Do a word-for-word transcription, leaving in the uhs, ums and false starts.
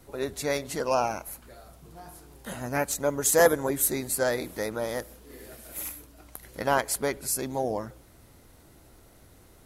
Will it change your life? And that's number seven we've seen saved. Amen. And I expect to see more.